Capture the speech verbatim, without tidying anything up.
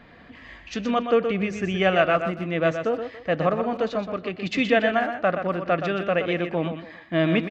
শুধুমাত্র TV serial আর রাজনীতি নিয়ে ব্যস্ত, তাই ধর্মগ্রন্থ সম্পর্কে কিছুই জানে না। তারপরে তার জন্য তারা এরকম